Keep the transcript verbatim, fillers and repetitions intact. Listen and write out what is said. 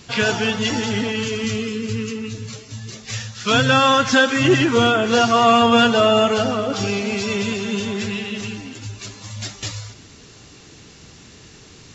كبدي فلا تبيب لها ولا راضي